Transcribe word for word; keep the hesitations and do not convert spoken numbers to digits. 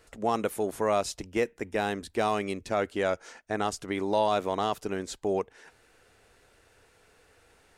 wonderful for us to get the games going in Tokyo and us to be live on afternoon sport.